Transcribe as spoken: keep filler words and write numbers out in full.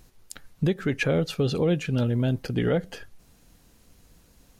Dick Richards was originally meant to direct.